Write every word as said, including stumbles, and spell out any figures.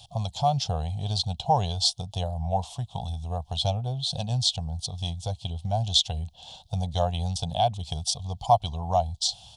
On the contrary, it is notorious that they are more frequently the representatives and instruments of the executive magistrate than the guardians and advocates of the popular rights.